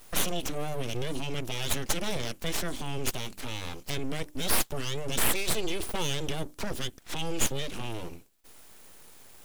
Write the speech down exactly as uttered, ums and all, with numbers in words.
Personal tour with a new home advisor today at Fisher Homes dot com and make this spring the season you find your perfect home sweet home.